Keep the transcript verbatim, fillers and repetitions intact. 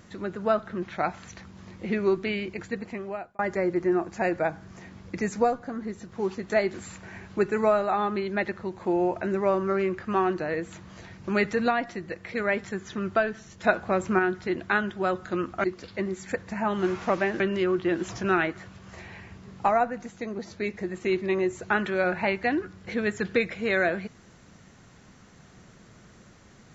with the Wellcome Trust, who will be exhibiting work by David in October. It is Wellcome who supported David with the Royal Army Medical Corps and the Royal Marine Commandos, and we're delighted that curators from both Turquoise Mountain and Wellcome are in his trip to Helmand Province in the audience tonight. Our other distinguished speaker this evening is Andrew O'Hagan, who is a big hero.